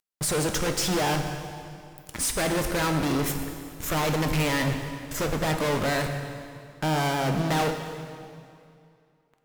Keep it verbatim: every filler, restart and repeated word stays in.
So it's a tortilla spread with ground beef, fried in the pan, flip it back over, uh, melt